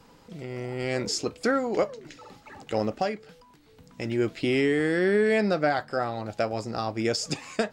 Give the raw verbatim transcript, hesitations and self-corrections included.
And slip through. Oh, go in the pipe. And you appear in the background, if that wasn't obvious.